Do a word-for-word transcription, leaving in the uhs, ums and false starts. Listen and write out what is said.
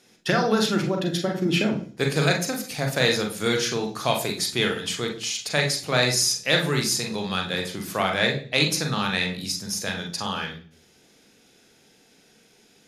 Tell listeners what to expect from the show. The Collective Cafe is a virtual coffee experience which takes place every single Monday through Friday, eight to nine a.m. Eastern Standard Time.